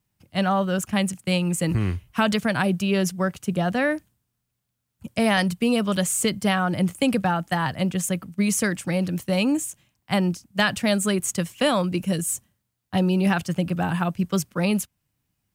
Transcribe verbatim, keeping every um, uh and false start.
and all those kinds of things and hmm. how different ideas work together. And being able to sit down and think about that and just like research random things. And that translates to film because, I mean, you have to think about how people's brains